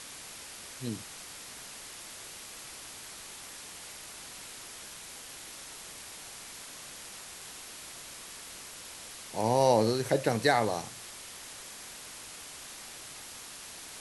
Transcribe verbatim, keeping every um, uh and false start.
嗯。哦，还涨价了。